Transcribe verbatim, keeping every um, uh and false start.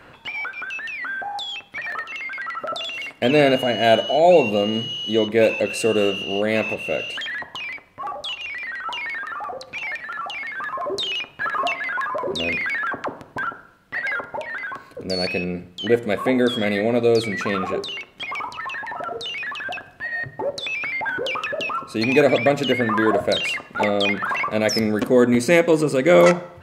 And then if I add all of them, you'll get a sort of ramp effect. And then, and then I can lift my finger from any one of those and change it. So you can get a bunch of different weird effects. Um, and I can record new samples as I go.